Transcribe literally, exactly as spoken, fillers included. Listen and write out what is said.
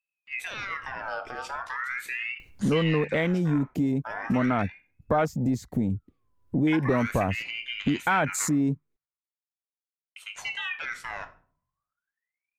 No know any U K monarch pass dis queen wey don pass. E add say